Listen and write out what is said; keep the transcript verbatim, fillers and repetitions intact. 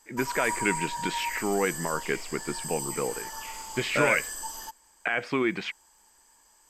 this guy could have just destroyed markets with this vulnerability. Destroyed. Uh, absolutely destroyed.